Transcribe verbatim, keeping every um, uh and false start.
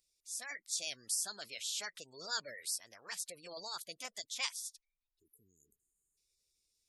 Search him, some of you shirking lubbers, and the rest of you aloft and get the chest, he cried.